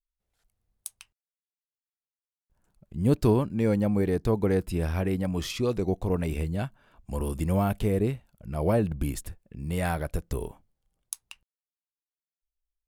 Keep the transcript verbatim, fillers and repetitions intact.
Nyũtũ nĩyo nyamũ ĩrĩa ĩtongoretie harĩ nyamũ ciothe gũkorwo na ihenya, mũrũthi nĩ wa kerĩ na wildebeest nĩ ya gatatũ.